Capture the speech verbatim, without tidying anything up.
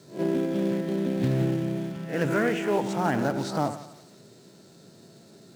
In a very short time, that will start